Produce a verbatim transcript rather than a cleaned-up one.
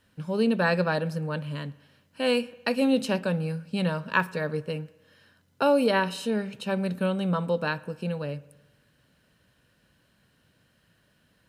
and holding a bag of items in one hand. "Hey, I came to check on you, you know, after everything." "Oh, yeah, sure," Changmin could only mumble back, looking away.